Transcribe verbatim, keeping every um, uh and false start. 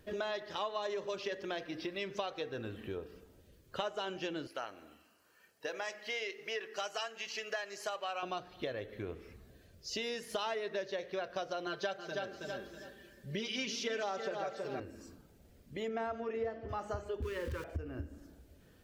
etmek, havayı hoş etmek için infak ediniz diyor. Kazancınızdan. Demek ki bir kazanç içinde nisap aramak gerekiyor. Siz sahi edecek ve kazanacaksınız. Bir iş yeri açacaksınız. Bir memuriyet masası koyacaksınız.